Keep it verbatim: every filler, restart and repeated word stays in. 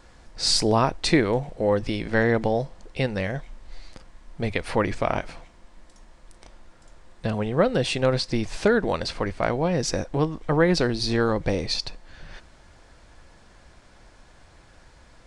slot two, or the variable in there, make it forty-five. Now when you run this, you notice the third one is forty-five. Why is that? Well, arrays are zero based.